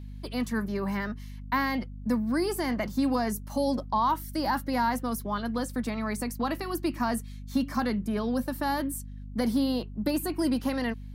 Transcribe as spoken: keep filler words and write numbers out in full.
interview him. And the reason that he was pulled off the F B I's most wanted list for January sixth, what if it was because he cut a deal with the feds? That he basically became an